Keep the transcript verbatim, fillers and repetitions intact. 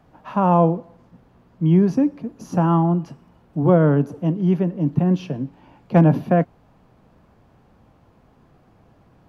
how music, sound, words, and even intention can affect